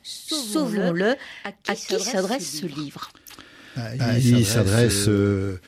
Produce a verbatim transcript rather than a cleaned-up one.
sauvons-le. À qui s'adresse ce livre ? Ah, il, il s'adresse euh,